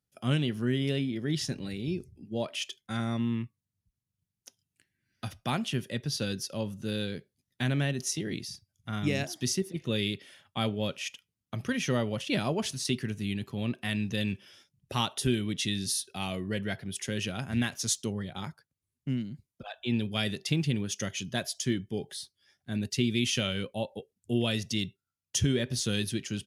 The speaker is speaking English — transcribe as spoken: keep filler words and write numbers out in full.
only really recently watched um a bunch of episodes of the animated series. Um, yeah. Specifically, I watched. I'm pretty sure I watched. Yeah, I watched The Secret of the Unicorn, and then part two, which is uh, Red Rackham's Treasure, and that's a story arc. Mm. But in the way that Tintin was structured, that's two books, and the T V show always did two episodes, which was